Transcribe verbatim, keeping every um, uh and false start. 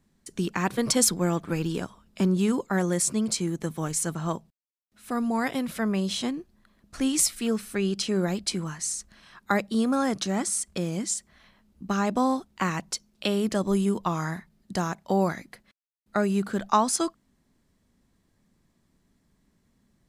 the Adventist World Radio, and you are listening to the Voice of Hope. For more information, please feel free to write to us. Our email address is bible at a w r dot org, or you could also